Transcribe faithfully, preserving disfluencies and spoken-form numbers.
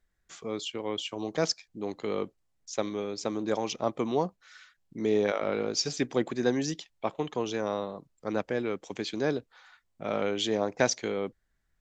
euh, sur, sur mon casque, donc euh, ça me, ça me dérange un peu moins. Mais euh, ça, c'est pour écouter de la musique. Par contre, quand j'ai un, un appel professionnel, euh, j'ai un casque